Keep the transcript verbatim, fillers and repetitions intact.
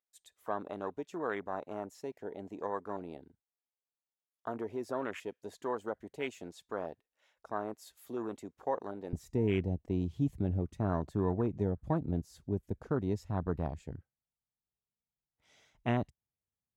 from an obituary by Ann Saker in the Oregonian. Under his ownership, the store's reputation spread. Clients flew into Portland and stayed at the Heathman Hotel to await their appointments with the courteous haberdasher. At